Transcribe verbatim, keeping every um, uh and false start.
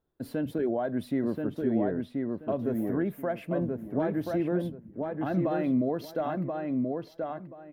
Essentially a wide receiver for two wide receiver for of the three freshmen wide receivers. I'm buying more stock. I'm buying more stock